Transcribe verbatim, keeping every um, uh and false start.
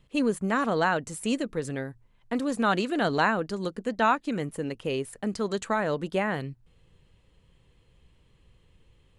He was not allowed to see the prisoner and was not even allowed to look at the documents in the case until the trial began.